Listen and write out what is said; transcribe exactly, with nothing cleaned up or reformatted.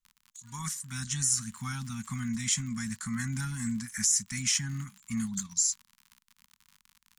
Both badges require the recommendation by the commander and a citation in orders.